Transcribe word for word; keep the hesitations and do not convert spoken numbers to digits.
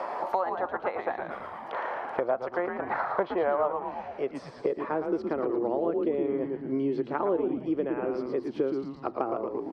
full interpretation. Okay, that's a great analogy. I love it. It's, it has this kind of rollicking musicality, even as it's just about